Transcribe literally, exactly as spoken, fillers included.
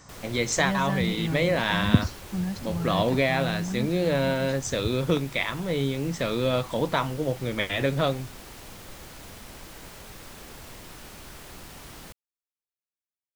về sau thì mấy là bộc lộ ra là những uh, sự hương cảm hay những sự khổ tâm của một người mẹ đơn thân.